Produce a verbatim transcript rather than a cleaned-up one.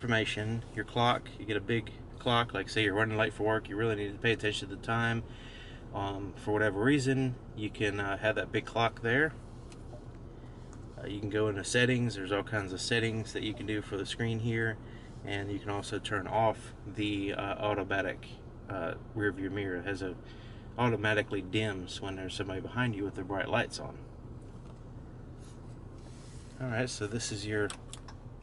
information, your clock, you get a big clock, like say you're running late for work, you really need to pay attention to the time. Um, for whatever reason, you can uh, have that big clock there. Uh, you can go into settings. There's all kinds of settings that you can do for the screen here, and you can also turn off the uh, automatic uh, rear view mirror. It has a automatically dims when there's somebody behind you with their bright lights on. Alright, so this is your